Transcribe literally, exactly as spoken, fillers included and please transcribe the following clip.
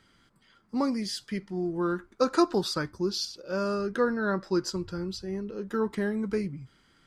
Among these people were a couple cyclists, a gardener employed sometimes, and a girl carrying a baby.